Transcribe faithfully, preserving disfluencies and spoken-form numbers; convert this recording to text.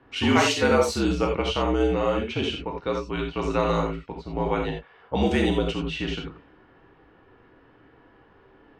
Już teraz zapraszamy na jutrzejszy podcast, bo jutro z rana już podsumowanie, omówienie meczu dzisiejszego.